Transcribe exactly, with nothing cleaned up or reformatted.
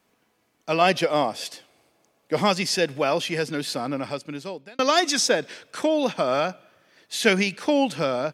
Elijah asked. Gehazi said, well, she has no son and her husband is old. Then Elijah said, call her. So he called her,